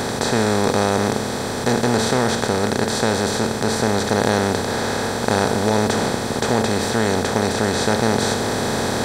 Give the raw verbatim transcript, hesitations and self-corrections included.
to, um, in, in the source code, it says this, this thing is going to end at one twenty-three and twenty-three seconds.